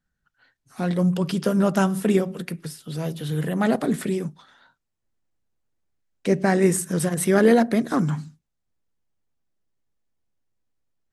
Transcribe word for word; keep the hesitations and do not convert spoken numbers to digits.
Algo un poquito no tan frío, porque pues, o sea, yo soy re mala para el frío. ¿Qué tal es? O sea, ¿sí vale la pena o no?